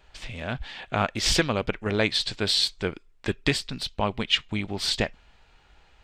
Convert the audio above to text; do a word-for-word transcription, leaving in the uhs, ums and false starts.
here uh, is similar, but relates to this, the, the distance by which we will step